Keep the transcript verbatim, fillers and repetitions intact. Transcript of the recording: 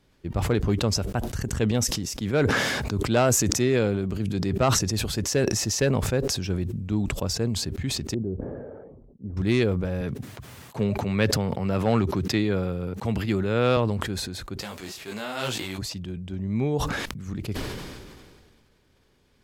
Et parfois, les producteurs ne savent pas très très bien ce qu'ils, ce qu'ils veulent. Donc là, c'était euh, le brief de départ, c'était sur cette scène, ces scènes, en fait. J'avais deux ou trois scènes, je ne sais plus. C'était de... Ils voulaient euh, bah, qu'on, qu'on mette en, en avant le côté euh, cambrioleur, donc euh, ce, ce côté un peu espionnage, et aussi de, de l'humour. Ils voulaient quelque